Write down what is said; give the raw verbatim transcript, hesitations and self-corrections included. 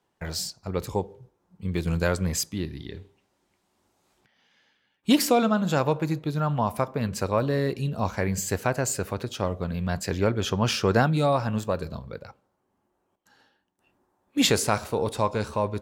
البته خب این بدون درز نسبیه دیگه. یک سوال منو جواب بدید بدونم موفق به انتقال این آخرین صفت از صفات چهارگانه متریال به شما شدم یا هنوز باید ادامه بدم. میشه سقف اتاق خواب